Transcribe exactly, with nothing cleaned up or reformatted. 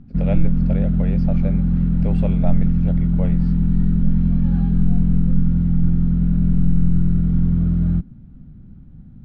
تتغلف بطريقة كويسة عشان توصل للعميل في شكل كويس.